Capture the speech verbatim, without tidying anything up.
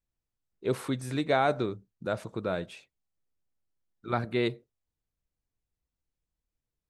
Eu fui desligado da faculdade. Larguei.